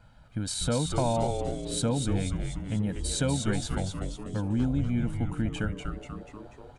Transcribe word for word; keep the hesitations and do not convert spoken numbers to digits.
He was so tall, so big, and yet so graceful, a really beautiful creature.